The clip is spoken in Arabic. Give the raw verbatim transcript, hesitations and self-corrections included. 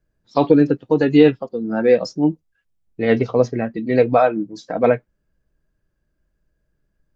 الخطوه اللي انت بتاخدها دي هي الخطوه الذهبيه اصلا، اللي هي دي خلاص اللي هتبني لك بقى مستقبلك.